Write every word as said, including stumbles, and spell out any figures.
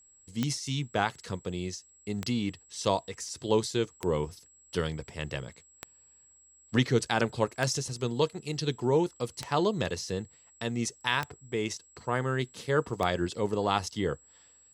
V C-backed companies indeed saw explosive growth during the pandemic. Recode's Adam Clark-Estes has been looking into the growth of telemedicine and these app-based primary care providers over the last year.